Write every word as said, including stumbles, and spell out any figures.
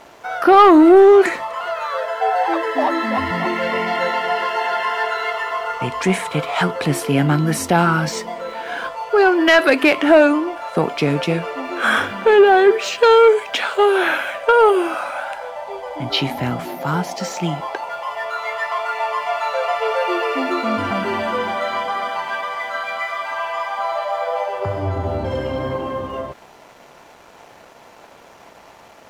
Gold! They drifted helplessly among the stars. We'll never get home, thought Jojo. And I'm so tired. Oh. And she fell fast asleep.